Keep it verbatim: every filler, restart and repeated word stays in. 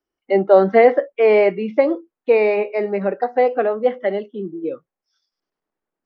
Entonces, eh, dicen que el mejor café de Colombia está en el Quindío.